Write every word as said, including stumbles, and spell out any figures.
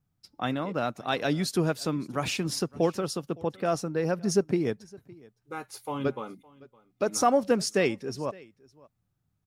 I know that. I, I used to have some Russian supporters of the podcast, and they have disappeared. That's fine, but, by me. But some of them stayed as well.